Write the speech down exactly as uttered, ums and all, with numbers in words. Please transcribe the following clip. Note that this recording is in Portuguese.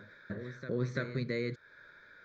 ou está com ideia de